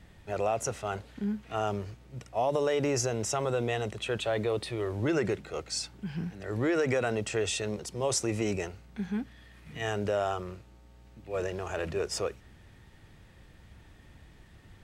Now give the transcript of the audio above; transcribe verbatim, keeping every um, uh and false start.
We had lots of fun. Mm-hmm. um, all the ladies and some of the men at the church I go to are really good cooks, mm-hmm. and they're really good on nutrition. It's mostly vegan, mm-hmm. and um, boy, they know how to do it. So